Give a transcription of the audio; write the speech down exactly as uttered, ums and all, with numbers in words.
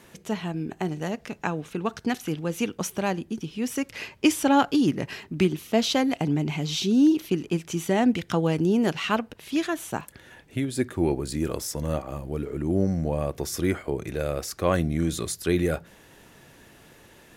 اتهم آنذاك أو في الوقت نفسه الوزير الأسترالي إيدي هيوسك إسرائيل بالفشل المنهجي في الالتزام بقوانين الحرب في غزة. هيوسك هو وزير الصناعة والعلوم، وتصريحه إلى سكاي نيوز أستراليا